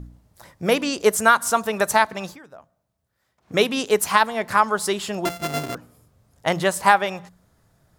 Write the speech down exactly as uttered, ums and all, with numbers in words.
Maybe it's not something that's happening here, though. Maybe it's having a conversation with the neighbor and just having